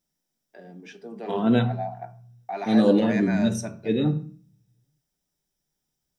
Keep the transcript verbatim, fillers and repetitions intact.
آه، مش هتفضل اه انا على على انا حاجة والله معينة بمناسبة ثابتة. كده